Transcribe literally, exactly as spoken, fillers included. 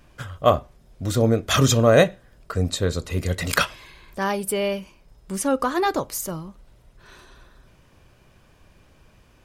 아, 무서우면 바로 전화해. 근처에서 대기할 테니까. 나 이제 무서울 거 하나도 없어.